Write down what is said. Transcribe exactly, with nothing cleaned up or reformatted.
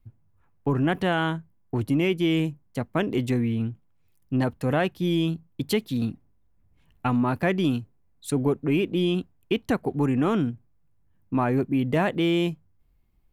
ɓurnata ujineje capanɗe jowi naftoraki e ceki. Amma kadi so goɗɗo yiɗi itta ko ɓuri non ma yoɓi daaɗe